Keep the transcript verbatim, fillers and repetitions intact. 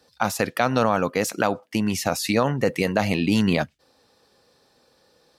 acercándonos a lo que es la optimización de tiendas en línea.